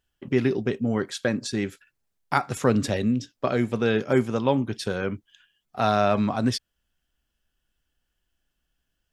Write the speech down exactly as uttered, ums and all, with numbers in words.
be a little bit more expensive at the front end, but over the over the longer term, um, and this